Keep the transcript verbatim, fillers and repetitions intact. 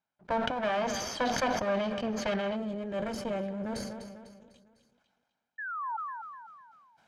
Kontura ez, sortzeko eraikintzen ari diren harresiari buruz.